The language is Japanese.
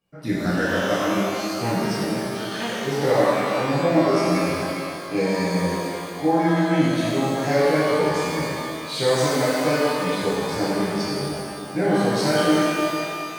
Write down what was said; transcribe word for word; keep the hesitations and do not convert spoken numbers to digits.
っていう考え方なんですよね。ですから、この本はですね、えー、こういうふうに自分を変えたいとかですね、幸せになりたいっていう人がたくさんいるんですけど、でもその最初に